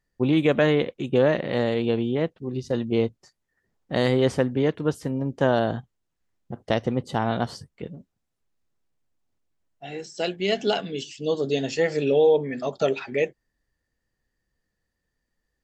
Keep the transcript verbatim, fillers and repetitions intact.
وليه إيجابي- إيجابي- آه، إيجابيات وليه سلبيات. آه، هي سلبياته بس إن أنت ما بتعتمدش على نفسك كده. السلبيات لا، مش في النقطة دي. أنا شايف اللي هو من أكتر الحاجات